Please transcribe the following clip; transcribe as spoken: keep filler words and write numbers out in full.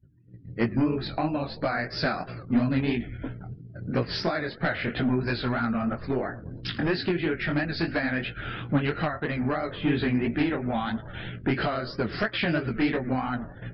It moves almost by itself. You only need the slightest pressure to move this around on the floor. And this gives you a tremendous advantage when you're carpeting rugs using the beater wand, because the friction of the beater wand